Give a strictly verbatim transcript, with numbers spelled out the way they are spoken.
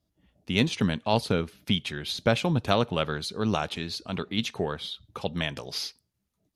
The instrument also features special metallic levers or latches under each course, called mandals.